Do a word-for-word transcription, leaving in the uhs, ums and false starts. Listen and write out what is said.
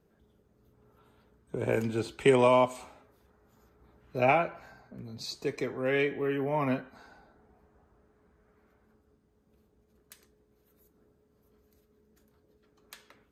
Go ahead and just peel off that and then stick it right where you want it.